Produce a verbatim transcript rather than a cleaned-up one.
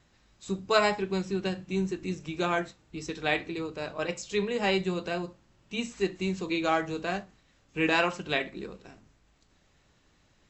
Super high frequency होता है तीन से तीस गीगाहर्ट्ज, ये सैटेलाइट के लिए होता है, और एक्सट्रीमली हाई जो होता है वो तीस से तीन सौ गीगाहर्ट्ज होता है, रेडार और सैटेलाइट के लिए होता है।